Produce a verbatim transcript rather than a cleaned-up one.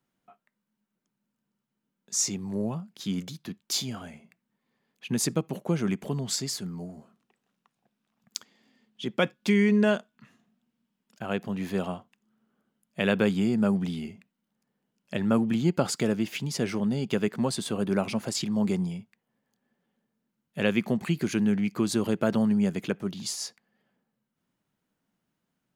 C'est moi qui ai dit te tirer. Je ne sais pas pourquoi je l'ai prononcé ce mot. J'ai pas de thune, a répondu Vera. Elle a bâillé et m'a oublié. Elle m'a oublié parce qu'elle avait fini sa journée et qu'avec moi ce serait de l'argent facilement gagné. Elle avait compris que je ne lui causerais pas d'ennui avec la police.